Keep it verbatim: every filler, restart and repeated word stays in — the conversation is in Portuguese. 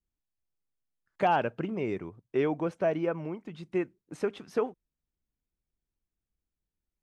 Cara, primeiro, eu gostaria muito de ter. Se eu, ti- se eu